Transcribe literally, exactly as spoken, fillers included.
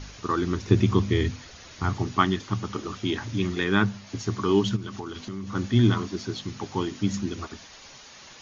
problema estético que acompaña esta patología. Y en la edad que se produce en la población infantil a veces es un poco difícil de manejar.